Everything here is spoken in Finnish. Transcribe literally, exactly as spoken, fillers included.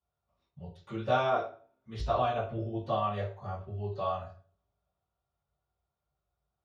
Mutta kyllä tämä, mistä aina puhutaan ja koko ajan puhutaan,